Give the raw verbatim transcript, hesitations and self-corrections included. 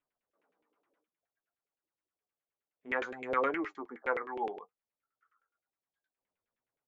Я же не говорю, что ты корова.